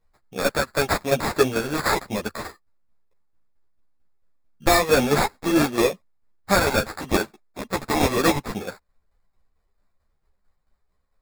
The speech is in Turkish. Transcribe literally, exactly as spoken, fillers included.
Yataktan çıkmak istemiyoruz ve çıkmadık. Davranış, duygu, paralar gidiyor. Yapıp bir yere gitmiyor.